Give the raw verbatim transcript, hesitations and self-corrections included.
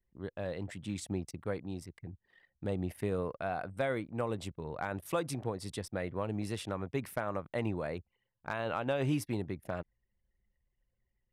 uh, introduced me to great music and made me feel uh, very knowledgeable. And Floating Points has just made one, a musician I'm a big fan of anyway, and I know he's been a big fan.